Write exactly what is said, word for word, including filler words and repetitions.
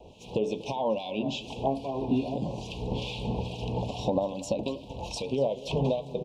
there's a power outage. Yeah. Hold on one second. So here I've turned off the